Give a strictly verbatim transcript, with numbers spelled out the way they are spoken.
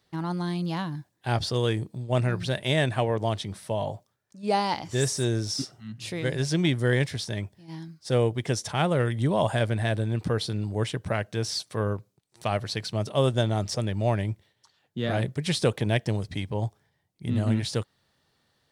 out online. Yeah, absolutely. one hundred percent. And how we're launching fall. Yes. This is mm-hmm. true. This is going to be very interesting. Yeah. So because Tyler, you all haven't had an in-person worship practice for five or six months other than on Sunday morning. Yeah. Right. But you're still connecting with people, you know, mm-hmm. and you're still